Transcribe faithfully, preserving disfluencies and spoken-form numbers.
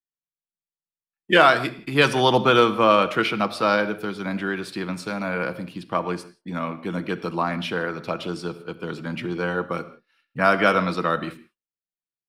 Yeah, he he has a little bit of, uh, attrition upside if there's an injury to Stevenson. I I think he's probably s you know, gonna get the lion's share of the touches if if there's an injury there, but, yeah, I've got him as an R B